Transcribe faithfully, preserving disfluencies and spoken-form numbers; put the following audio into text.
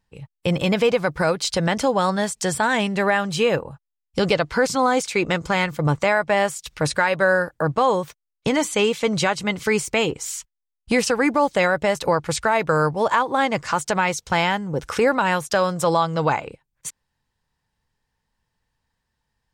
an innovative approach to mental wellness designed around you. You'll get a personalized treatment plan from a therapist, prescriber, or both in a safe and judgment-free space. Your Cerebral therapist or prescriber will outline a customized plan with clear milestones along the way.